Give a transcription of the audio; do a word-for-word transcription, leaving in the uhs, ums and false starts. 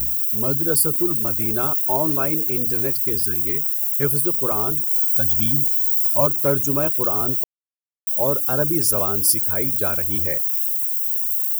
मदरसतुल Medina online internet के ज़रिए हिफ्ज़ कुरान, तजवीद और तर्जुमा कुरान और अरबी ज़बान सिखाई जा रही है।